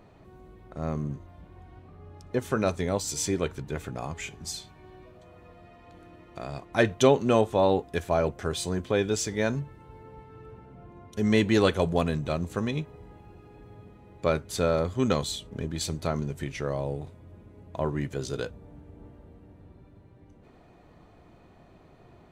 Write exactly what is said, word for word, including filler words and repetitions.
Um, if for nothing else, to see like the different options. Uh, I don't know if I'll if I'll personally play this again. It may be like a one and done for me, but uh, who knows? Maybe sometime in the future I'll I'll revisit it.